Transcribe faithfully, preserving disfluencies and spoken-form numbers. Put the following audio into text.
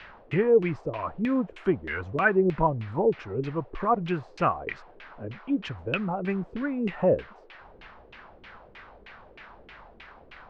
Here we saw huge figures riding upon vultures of a prodigious size, and each of them having three heads.